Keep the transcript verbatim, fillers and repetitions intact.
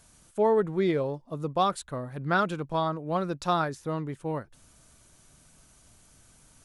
forward wheel of the boxcar had mounted upon one of the ties thrown before it.